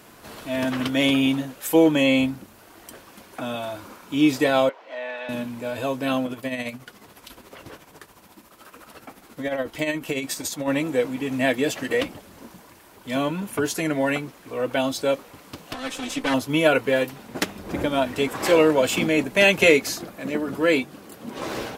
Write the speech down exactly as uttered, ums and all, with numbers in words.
and the main, full main, uh, eased out and uh, held down with a bang. We got our pancakes this morning that we didn't have yesterday. Yum. First thing in the morning, Laura bounced up. Actually, she bounced me out of bed to come out and take the tiller while she made the pancakes, and they were great.